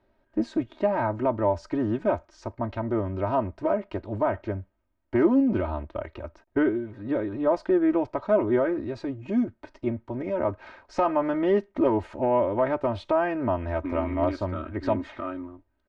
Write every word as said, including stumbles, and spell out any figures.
Det är så jävla bra skrivet så att man kan beundra hantverket och verkligen beundra hantverket. Jag, jag skriver ju låtar själv och jag är, jag är så djupt imponerad. Samma med Meat Loaf och vad heter han? Steinman heter han. Mm, va? Som, liksom, Steinman.